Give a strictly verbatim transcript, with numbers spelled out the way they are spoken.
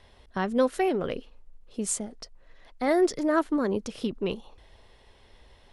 "I've no family," he said, "and enough money to keep me."